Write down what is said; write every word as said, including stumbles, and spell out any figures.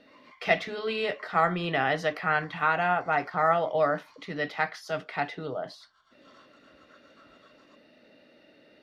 Catulle Carmina is a cantata by Carl Orff to the texts of Catullus.